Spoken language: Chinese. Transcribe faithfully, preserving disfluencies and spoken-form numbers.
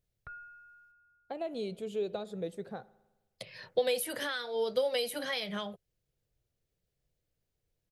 哎，那你就是当时没去看？我没去看，我都没去看演唱会。